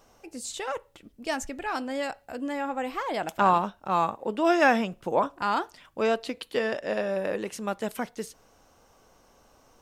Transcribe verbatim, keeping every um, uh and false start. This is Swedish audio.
faktiskt kört ganska bra när jag, när jag har varit här i alla fall. Ja, ja. Och då har jag hängt på. Ja. Och jag tyckte eh, liksom att jag faktiskt